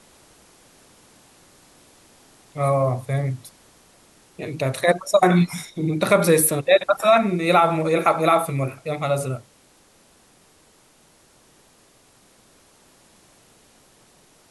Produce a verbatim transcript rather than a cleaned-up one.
اه فهمت. يعني انت هتخيل مثلا منتخب زي السنغال مثلا يلعب يلعب يلعب في الملعب، يا نهار ازرق.